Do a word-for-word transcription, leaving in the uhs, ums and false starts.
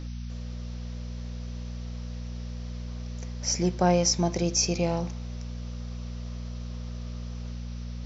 слепая смотреть сериал